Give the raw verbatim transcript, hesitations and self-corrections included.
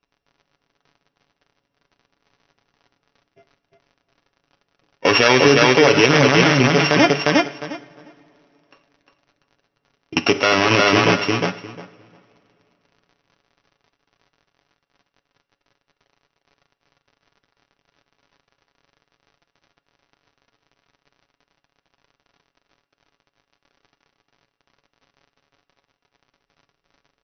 O sea, un tiempo lleno, ¿no? ¿Y qué tal, mano? ¿No? ¿Chinga?